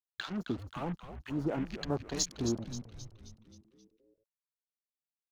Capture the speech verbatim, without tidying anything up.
Krankenkasse, wenn Sie an etwas festlegen.